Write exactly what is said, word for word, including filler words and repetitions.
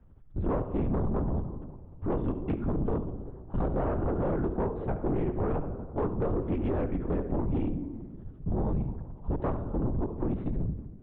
যদি প্ৰযুক্তিখণ্ডত হাজাৰ হাজাৰ লোকক চাকৰিৰ পৰা অব্যাহতি দিয়াৰ বিষয়ে পঢ়ি মই হতাশ অনুভৱ কৰিছিলোঁ।